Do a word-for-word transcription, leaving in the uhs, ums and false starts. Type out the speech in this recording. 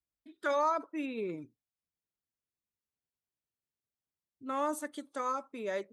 Que top! Nossa, que top! Aí